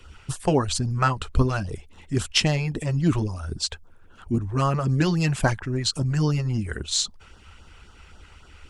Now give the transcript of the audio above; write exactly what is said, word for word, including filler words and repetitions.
force in Mount Pelée, if chained and utilized, would run a million factories a million years.